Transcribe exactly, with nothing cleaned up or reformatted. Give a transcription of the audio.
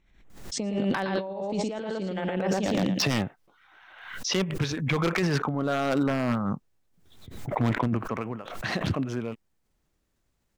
sin algo oficial o sin una relación. Sí, sí, pues yo creo que ese es como la, la como el conducto regular,